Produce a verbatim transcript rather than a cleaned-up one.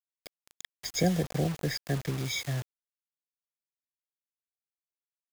Сделай громкость на пятьдесят.